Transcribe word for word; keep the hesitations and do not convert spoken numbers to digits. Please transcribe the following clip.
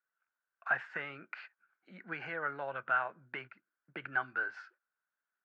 I think we hear a lot about big big numbers